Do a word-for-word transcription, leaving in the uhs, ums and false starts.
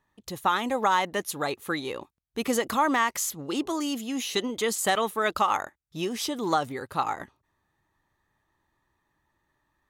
to find a ride that's right for you. Because at CarMax, we believe you shouldn't just settle for a car. You should love your car.